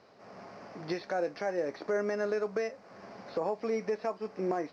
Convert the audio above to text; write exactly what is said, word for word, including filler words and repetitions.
just gotta try to experiment a little bit. So hopefully this helps with my